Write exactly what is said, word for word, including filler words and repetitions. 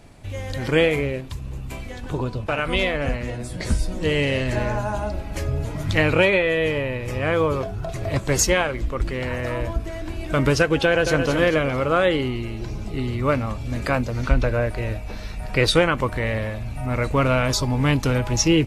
el reggae, un poco de todo. Para mí eh, eh, el reggae es algo especial porque lo empecé a escuchar gracias a Antonella, la verdad, y, y bueno, me encanta, me encanta cada vez que, que suena porque me recuerda a esos momentos del principio.